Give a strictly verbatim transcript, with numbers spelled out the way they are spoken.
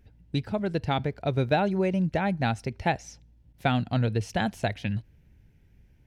we cover the topic of evaluating diagnostic tests, found under the Stats section.